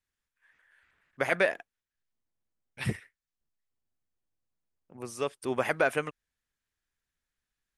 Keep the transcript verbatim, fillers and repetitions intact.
بحب. بالظبط، وبحب افلام.